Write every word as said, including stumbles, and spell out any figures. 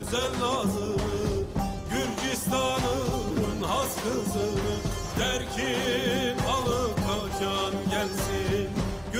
Güzel nazlı Gürcistan'ın has kızı, der kim alıp kaçan gelsin.